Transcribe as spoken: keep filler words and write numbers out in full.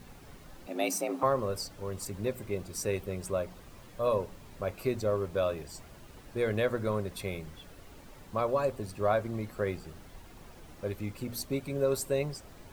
It may seem harmless or insignificant to say things like, "Oh, my kids are rebellious. They are never going to change. My wife is driving me crazy." But if you keep speaking those things,